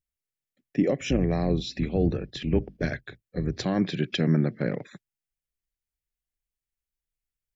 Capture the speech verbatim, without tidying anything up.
The option allows the holder to look back over time to determine the payoff.